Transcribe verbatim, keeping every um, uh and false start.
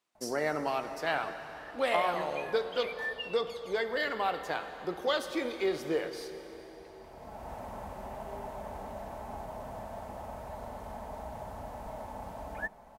ran him out of town. Well, um, the, the, the, they ran him out of town. The question is this.